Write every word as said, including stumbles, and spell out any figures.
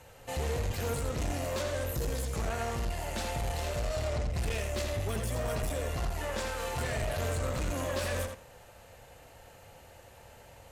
Cause I'm here for this crown. Yeah, one, two, one, two. Yeah, cause I'm here.